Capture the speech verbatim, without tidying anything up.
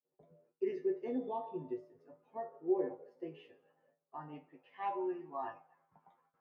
It is within walking distance of Park Royal station on the Piccadilly line.